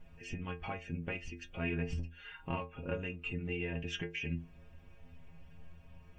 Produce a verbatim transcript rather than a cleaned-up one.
It's in my Python Basics playlist. I'll put a link in the uh, description.